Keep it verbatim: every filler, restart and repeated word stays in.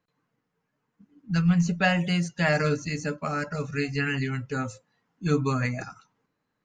The municipality's Kairos is a part of the regional unit of Euboea.